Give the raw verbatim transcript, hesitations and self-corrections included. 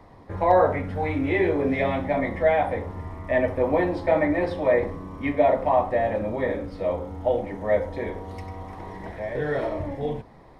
car between you and the oncoming traffic, and if the wind's coming this way, you got to pop that in the wind, so hold your breath too. Okay? There, uh, hold